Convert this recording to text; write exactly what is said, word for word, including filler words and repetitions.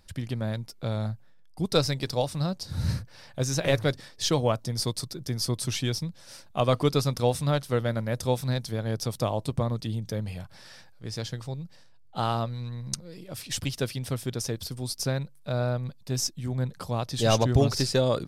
Spiel gemeint, äh, gut, dass er ihn getroffen hat. Also es ist, ist schon hart, den so, zu, den so zu schießen, aber gut, dass er ihn getroffen hat, weil wenn er nicht getroffen hätte, wäre er jetzt auf der Autobahn und die hinter ihm her. Habe ich sehr schön gefunden. Ähm, spricht auf jeden Fall für das Selbstbewusstsein ähm, des jungen kroatischen Stürmers. Ja, aber Punkt ist ja,